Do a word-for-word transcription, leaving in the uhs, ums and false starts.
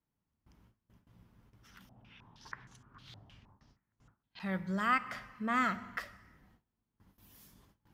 Her black Mac.